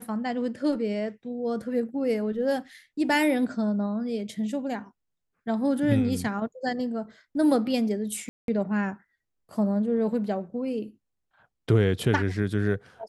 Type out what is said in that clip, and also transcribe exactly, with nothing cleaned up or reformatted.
房贷就会特别多，特别贵，我觉得一般人可能也承受不了。然后就是你嗯。想要住在那个那么便捷的区域的话，可能就是会比较贵。对，确实是，就是